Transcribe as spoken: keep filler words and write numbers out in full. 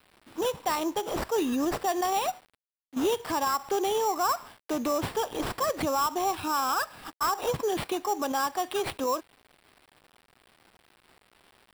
कितने टाइम तक इसको यूज करना है, ये खराब तो नहीं होगा? तो दोस्तों इसका जवाब है हाँ। आप इस नुस्खे को बना करके स्टोर